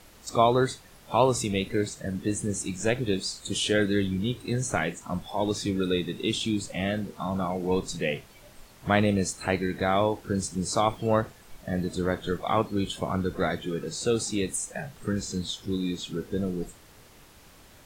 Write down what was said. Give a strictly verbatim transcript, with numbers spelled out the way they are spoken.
scholars, policymakers, and business executives to share their unique insights on policy-related issues and on our world today. My name is Tiger Gao, Princeton sophomore, and the Director of Outreach for Undergraduate Associates at Princeton's Julius Rabinowitz